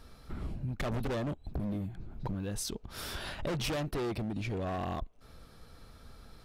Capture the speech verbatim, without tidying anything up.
un capotreno, quindi come adesso, e gente che mi diceva